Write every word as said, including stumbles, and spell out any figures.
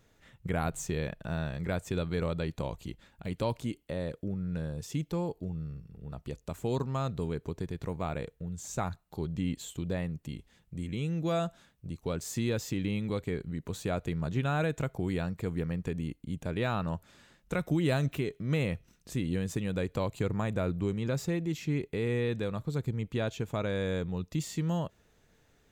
Grazie, eh, grazie davvero ad Italki. Italki è un sito, un, una piattaforma dove potete trovare un sacco di studenti di lingua, di qualsiasi lingua che vi possiate immaginare, tra cui anche ovviamente di italiano, tra cui anche me. Sì, io insegno ad Italki ormai dal duemilasedici ed è una cosa che mi piace fare moltissimo.